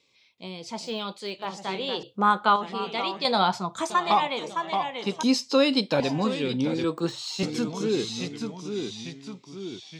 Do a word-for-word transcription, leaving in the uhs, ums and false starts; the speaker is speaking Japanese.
えー、写真を追加したり、マーカーを引いたりっていうのがその重ねられる。重ねられる。テキストエディターで文字を入力しつつ、しつつ、しつつ、